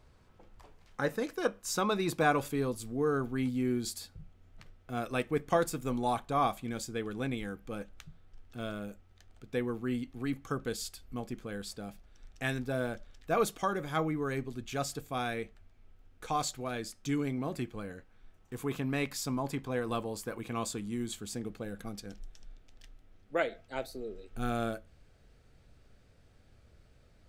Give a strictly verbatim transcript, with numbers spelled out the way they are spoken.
I think that some of these battlefields were reused, uh, like with parts of them locked off, you know, so they were linear, but uh, but they were re repurposed multiplayer stuff. And uh, that was part of how we were able to justify cost-wise doing multiplayer. If we can make some multiplayer levels that we can also use for single-player content. Right, absolutely. Uh,